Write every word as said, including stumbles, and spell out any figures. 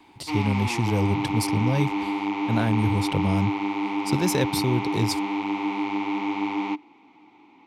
entertain on issues relevant to Muslim life, and I'm your host Aman. So this episode is